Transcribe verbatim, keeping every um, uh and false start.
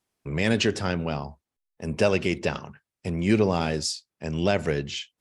manage your time well, and delegate down and utilize and leverage